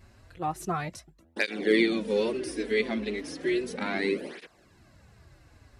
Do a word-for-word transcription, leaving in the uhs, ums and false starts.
last night? I'm very overwhelmed. It's a very humbling experience. I